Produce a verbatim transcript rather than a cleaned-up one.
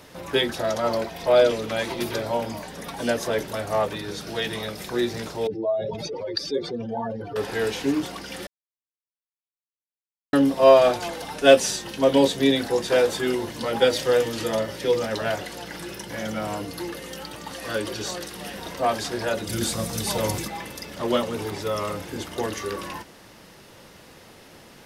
Big time. I'm a play overnight, usually at home, and that's like my hobby, is waiting in freezing cold lines at like six in the morning for a pair of shoes. Uh, that's my most meaningful tattoo. My best friend was uh, killed in Iraq, and um, I just obviously had to do something, so I went with his uh, his portrait.